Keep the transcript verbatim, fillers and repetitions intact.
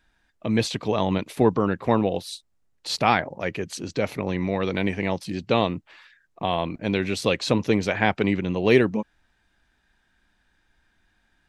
a mystical element for Bernard Cornwell's style. Like it's, is definitely more than anything else he's done. Um, and they're just like some things that happen even in the later book